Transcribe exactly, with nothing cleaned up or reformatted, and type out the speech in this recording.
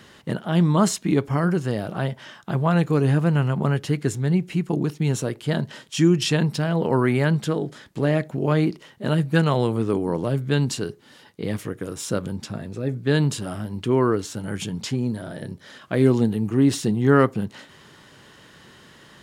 And I must be a part of that. I, I want to go to heaven, and I want to take as many people with me as I can, Jew, Gentile, Oriental, black, white. And I've been all over the world. I've been to Africa seven times. I've been to Honduras and Argentina and Ireland and Greece and Europe. And